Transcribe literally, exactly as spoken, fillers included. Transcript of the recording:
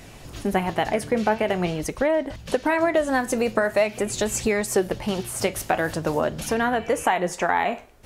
Since I have that ice cream bucket, I'm going to use a grid. The primer doesn't have to be perfect, it's just here so the paint sticks better to the wood. So now that this side is dry,